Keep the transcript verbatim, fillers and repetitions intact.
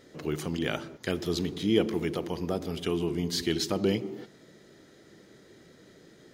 apoio familiar. Quero transmitir, aproveitar a oportunidade de transmitir aos ouvintes que ele está bem.